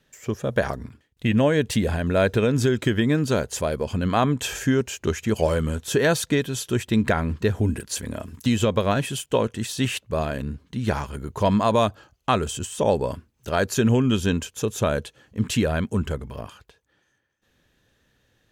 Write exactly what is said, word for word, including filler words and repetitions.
zu verbergen. Die neue Tierheimleiterin Silke Wingen, seit zwei Wochen im Amt, führt durch die Räume. Zuerst geht es durch den Gang der Hundezwinger. Dieser Bereich ist deutlich sichtbar in die Jahre gekommen, aber alles ist sauber. dreizehn Hunde sind zurzeit im Tierheim untergebracht.